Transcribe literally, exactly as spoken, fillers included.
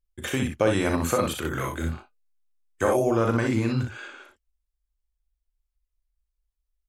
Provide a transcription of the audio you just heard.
krypa genom fönstergluggen. Jag ålade mig in